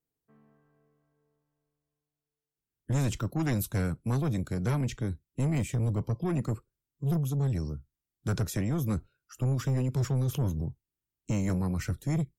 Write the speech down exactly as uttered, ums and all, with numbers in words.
Лизочка Кудринская, молоденькая дамочка, имеющая много поклонников, вдруг заболела. Да так серьезно, что муж ее не пошел на службу. И ее мамаша в Тверь